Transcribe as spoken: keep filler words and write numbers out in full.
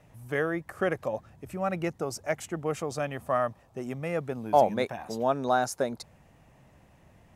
Very critical if you want to get those extra bushels on your farm that you may have been losing oh, in the past. Oh, one last thing.